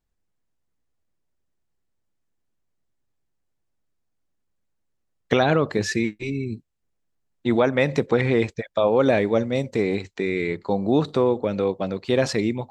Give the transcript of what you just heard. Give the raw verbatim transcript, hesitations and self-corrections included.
Claro que sí. Igualmente, pues, este, Paola, igualmente, este, con gusto, cuando, cuando quieras seguimos